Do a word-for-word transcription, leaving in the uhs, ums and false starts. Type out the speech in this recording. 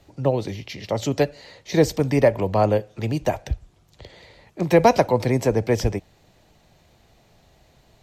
nouăzeci și cinci la sută și răspândirea globală limitată. Întrebat la conferința de presă de